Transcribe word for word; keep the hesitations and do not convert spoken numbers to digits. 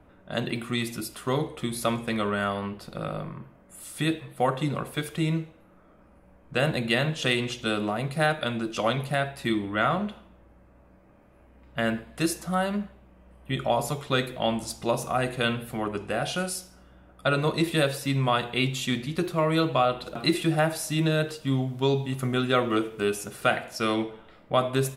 and increase the stroke to something around um, fourteen or fifteen. Then again change the line cap and the joint cap to round. And this time you also click on this plus icon for the dashes. I don't know if you have seen my H U D tutorial, but if you have seen it, you will be familiar with this effect. So what this